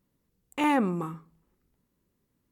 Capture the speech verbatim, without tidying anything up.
Emma